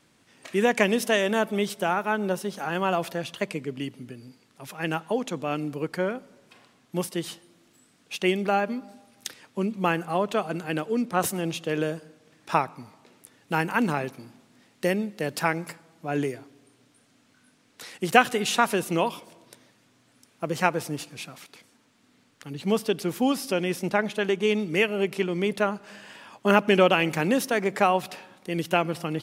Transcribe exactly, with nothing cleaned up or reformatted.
Dieser Kanister erinnert mich daran, dass ich einmal auf der Strecke geblieben bin. Auf einer Autobahnbrücke musste ich stehen bleiben und mein Auto an einer unpassenden Stelle parken. Nein, anhalten, denn der Tank war leer. Ich dachte, ich schaffe es noch, aber ich habe es nicht geschafft. Und ich musste zu Fuß zur nächsten Tankstelle gehen, mehrere Kilometer, und habe mir dort einen Kanister gekauft, den ich damals noch nicht